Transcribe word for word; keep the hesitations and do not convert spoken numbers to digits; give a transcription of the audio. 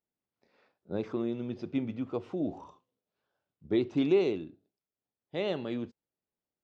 אנחנו היינו מצפים בדיוק הפוך. בית הלל, הם היו